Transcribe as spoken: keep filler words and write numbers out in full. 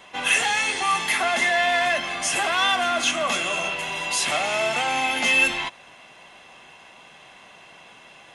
행복하게 살아줘요. 사랑